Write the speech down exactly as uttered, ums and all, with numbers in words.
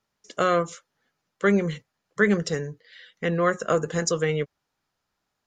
of Binghamton and north of the Pennsylvania border.